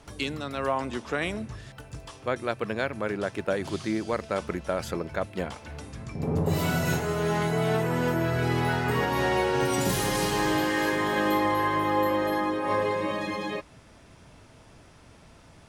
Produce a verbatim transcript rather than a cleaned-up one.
In and around Ukraine. Baiklah pendengar, marilah kita ikuti warta berita selengkapnya.